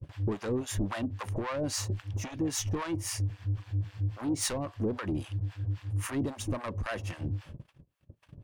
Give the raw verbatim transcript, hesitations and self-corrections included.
were those who went before us to this choice. We sought liberty, freedoms from oppression.